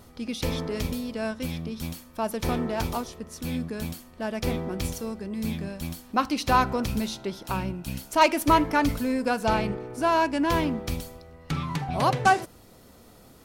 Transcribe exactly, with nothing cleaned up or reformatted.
Die Geschichte wieder richtig, faselt von der Auschwitz-Lüge, leider kennt man's zur Genüge. Mach dich stark und misch dich ein, zeig es, man kann klüger sein, sage nein. Ob als